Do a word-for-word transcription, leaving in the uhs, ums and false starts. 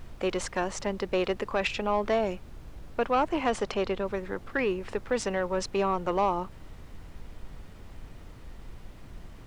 They discussed and debated the question all day, but while they hesitated over the reprieve, the prisoner was beyond the law.